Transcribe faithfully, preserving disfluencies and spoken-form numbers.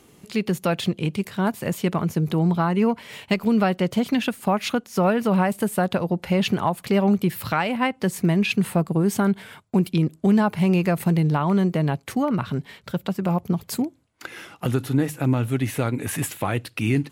Mitglied des Deutschen Ethikrats. Er ist hier bei uns im Domradio. Herr Grunwald, der technische Fortschritt soll, so heißt es seit der europäischen Aufklärung, die Freiheit des Menschen vergrößern und ihn unabhängiger von den Launen der Natur machen. Trifft das überhaupt noch zu? Also zunächst einmal würde ich sagen, es ist weitgehend